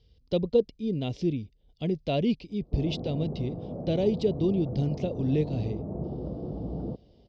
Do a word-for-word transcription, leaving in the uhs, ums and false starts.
तबकत इ नासिरी आणि तारीख इ फिरिश्तामध्ये तराईच्या दोन युद्धांचा उल्लेख आहे.